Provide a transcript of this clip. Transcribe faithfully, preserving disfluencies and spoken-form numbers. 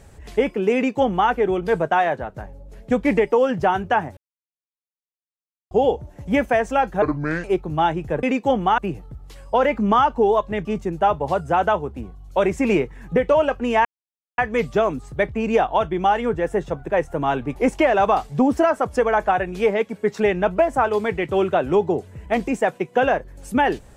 एक लेडी को मां के रोल में बताया जाता है, क्योंकि डेटोल जानता है हो ये फैसला घर में एक मां ही करती, लेडी को मारती है और एक मां को अपने की चिंता बहुत ज्यादा होती है और इसीलिए डेटोल अपनी ऐड में जर्म्स, बैक्टीरिया और बीमारियों जैसे शब्द का इस्तेमाल भी। इसके अलावा दूसरा सबसे बड़ा कारण यह है कि पिछले नब्बे सालों में डेटोल का लोगो, एंटीसेप्टिक कलर, स्मेल